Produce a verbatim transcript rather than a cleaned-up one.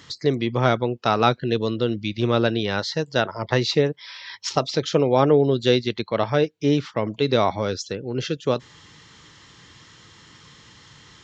মুসলিম বিবাহ এবং তালাক নিবন্ধন বিধিমালা নিয়ে আসে, যার আঠাইশ এর সাবসেকশন ওয়ান অনুযায়ী যেটি করা হয় এই ফর্মটি দেওয়া হয়েছে। উনিশশো চুয়াত্তর